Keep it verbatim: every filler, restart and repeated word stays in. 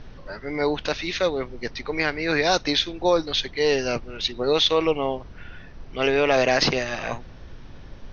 A mí me gusta FIFA, pues, porque estoy con mis amigos y, ah, te hizo un gol, no sé qué, da, pero si juego solo no, no le veo la gracia